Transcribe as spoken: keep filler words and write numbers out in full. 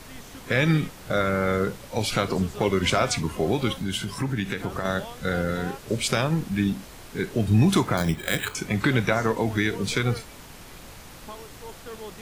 En uh, als het gaat om polarisatie bijvoorbeeld, dus, dus groepen die tegen elkaar uh, opstaan, die uh, ontmoeten elkaar niet echt en kunnen daardoor ook weer ontzettend